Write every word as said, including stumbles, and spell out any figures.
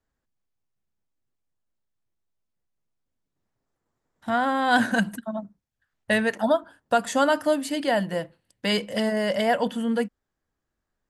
Ha tamam. Evet ama bak şu an aklıma bir şey geldi. Be, e, eğer otuzunda